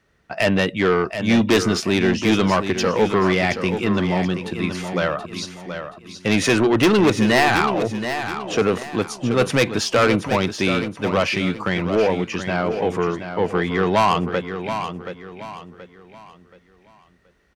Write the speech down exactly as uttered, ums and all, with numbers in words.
and that your and you business leaders, you the markets are overreacting in the moment to these flare-ups. And he says what we're dealing with now, sort of let's let's make the starting point the the Russia-Ukraine war, which is now over over a year long, but